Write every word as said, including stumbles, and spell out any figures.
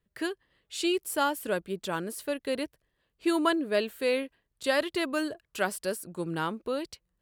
کھہٕ شیٖتھ ساس رۄپیہِ ٹرانسفر کٔرِتھ ہیٛوٗمن ویٚلفِیَر چیرِٹیبٕل ٹرٛسٹَس گمنام پٲٹھۍ؟